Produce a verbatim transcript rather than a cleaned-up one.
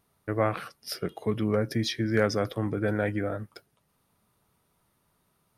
یه وقت کدورتی چیزی ازتون به دل نگیرند